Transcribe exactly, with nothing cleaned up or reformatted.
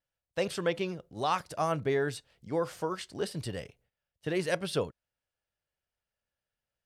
Thanks for making Locked On Bears your first listen today. Today's episode